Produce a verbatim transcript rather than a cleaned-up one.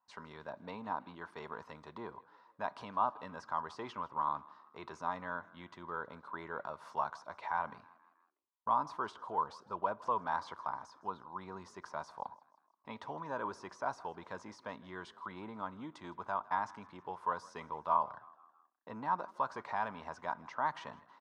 from you that may not be your favorite thing to do. That came up in this conversation with Ron, a designer, YouTuber, and creator of Flux Academy. Ron's first course, the Webflow Masterclass, was really successful. And he told me that it was successful because he spent years creating on YouTube without asking people for a single dollar. And now that Flux Academy has gotten traction,